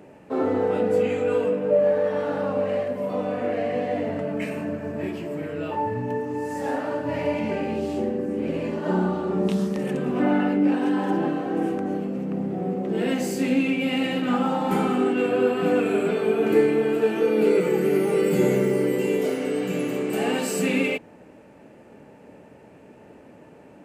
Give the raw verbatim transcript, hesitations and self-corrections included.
Unto you, Lord. Now and forever. Thank you for your love. Salvation belongs to our God. Blessing and honor. Blessing.